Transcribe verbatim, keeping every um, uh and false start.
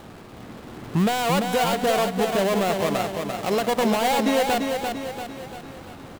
মা ওয়াদ্দাআকা রাব্বুকা ওয়া মা ক্বালা। আল্লাহ কত মায়া দিয়ে